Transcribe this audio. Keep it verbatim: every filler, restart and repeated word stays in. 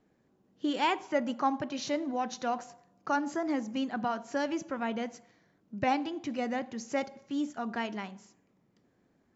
He adds that the competition watchdog's concern has been about service providers banding together to set fees or guidelines.